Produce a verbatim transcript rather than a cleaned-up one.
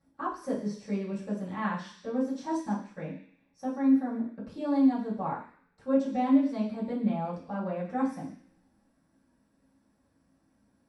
Opposite this tree, which was an ash, there was a chestnut tree, suffering from a peeling of the bark, to which a band of zinc had been nailed by way of dressing.